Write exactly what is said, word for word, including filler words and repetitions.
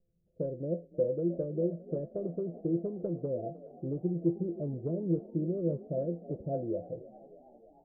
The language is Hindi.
सर मैं पैदल पैदल चौपड़ से स्टेशन तक गया, लेकिन किसी अनजान व्यक्ति ने वह शायद उठा लिया है।